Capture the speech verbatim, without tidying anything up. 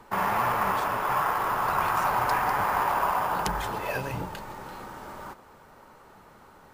Actually heavy.